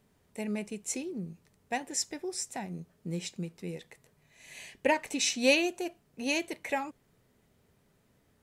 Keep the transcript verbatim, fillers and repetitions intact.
der Medizin, weil das Bewusstsein nicht mitwirkt. Praktisch jede, jeder Krankheit